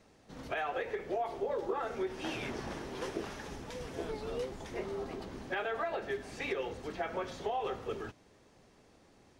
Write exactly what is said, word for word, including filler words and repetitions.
Well, they can walk or run with ease. Now, their relatives, seals, which have much smaller flippers,